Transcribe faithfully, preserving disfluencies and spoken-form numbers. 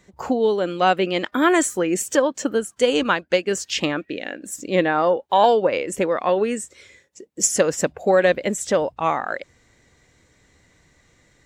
cool and loving, and honestly, still to this day, my biggest champions, you know, always. They were always so supportive and still are.